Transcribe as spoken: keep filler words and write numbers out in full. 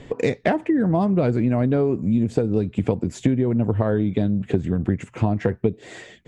After your mom dies, you know, I know you've said like you felt the studio would never hire you again because you were in breach of contract, but